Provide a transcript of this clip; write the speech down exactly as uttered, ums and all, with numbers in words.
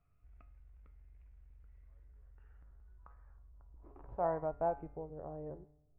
Sorry about that, people. There I am.